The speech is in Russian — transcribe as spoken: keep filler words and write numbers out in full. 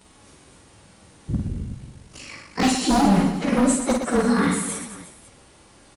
Афина, просто класс!